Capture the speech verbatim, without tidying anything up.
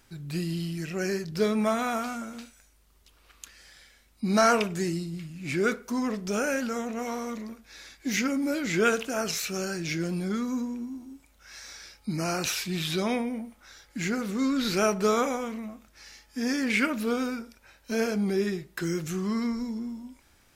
dirai demain. Mardi, je cours dès l'aurore, je me jette à ses genoux. Ma Susan, je vous adore et je veux aimer que vous.